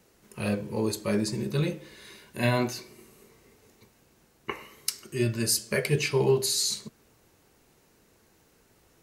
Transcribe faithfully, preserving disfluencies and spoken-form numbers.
I always buy this in Italy, and this package holds